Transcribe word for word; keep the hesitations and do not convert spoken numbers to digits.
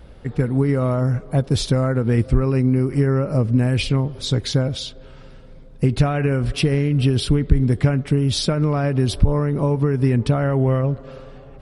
That we are at the start of a thrilling new era of national success. A tide of change is sweeping the country. Sunlight is pouring over the entire world.